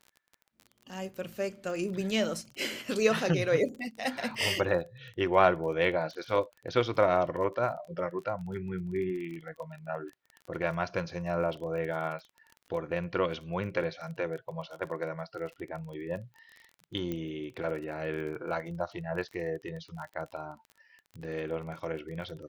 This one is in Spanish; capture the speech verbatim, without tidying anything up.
Ay, perfecto. Y viñedos. Rioja quiero ir. Hombre, igual, bodegas, eso, eso es otra ruta, otra ruta muy, muy, muy recomendable, porque además te enseñan las bodegas por dentro, es muy interesante ver cómo se hace, porque además te lo explican muy bien. Y claro, ya el- la guinda final es que tienes una cata de los mejores vinos, entonces